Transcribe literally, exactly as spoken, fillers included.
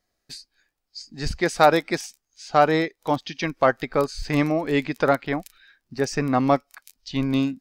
जिसके सारे के सारे कॉन्स्टिट्यूएंट पार्टिकल्स सेम हो, एक ही तरह के हों, जैसे नमक, चीनी,